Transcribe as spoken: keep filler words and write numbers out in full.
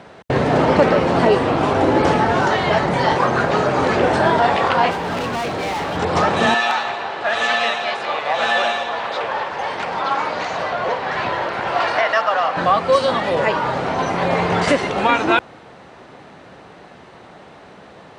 ちょっとはい。バーコードの方。はい。お前ら